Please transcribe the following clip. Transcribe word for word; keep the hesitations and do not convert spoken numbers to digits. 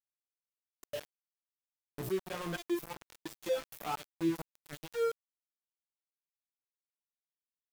if we've never met before, just give uh,